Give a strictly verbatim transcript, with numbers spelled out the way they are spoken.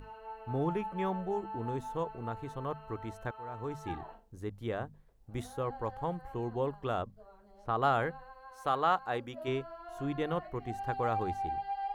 মৌলিক নিয়মবোৰ ঊনৈছশ ঊনাশী চনত প্ৰতিষ্ঠা কৰা হৈছিল যেতিয়া বিশ্বৰ প্ৰথম floorball club, Salaar ছালা I B কে ছুইডেনত প্ৰতিষ্ঠা কৰা হৈছিল।